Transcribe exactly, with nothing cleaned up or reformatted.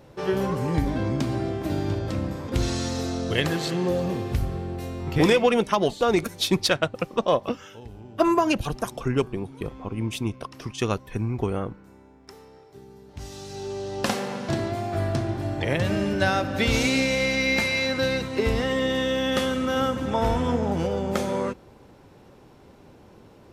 보내버리면 답 없다니까 진짜. 그래서 한 방에 바로 딱 걸려버린 거야. 바로 임신이 딱 둘째가 된 거야. And I feel it in the morning.